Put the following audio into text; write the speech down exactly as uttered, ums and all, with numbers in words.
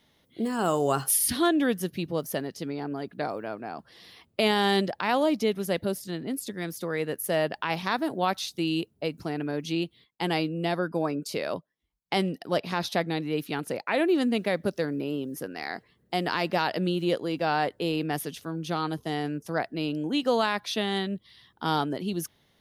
No. Hundreds of people have sent it to me. I'm like, no, no, no. And all I did was I posted an Instagram story that said, I haven't watched the eggplant emoji and I never going to. And like hashtag ninety day fiance. I don't even think I put their names in there. And I got immediately got a message from Jonathan threatening legal action, um, that he was